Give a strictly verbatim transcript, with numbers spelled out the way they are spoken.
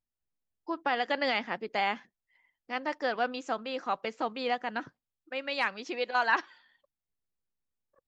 พูดไปแล้วก็เหนื่อยค่ะพี่แต่งั้นถ้าเกิดว่ามีซอมบี้ขอเป็นซอมบี้แล้วกันเนาะไม่ไม่อยากมีชีวิตรอดละ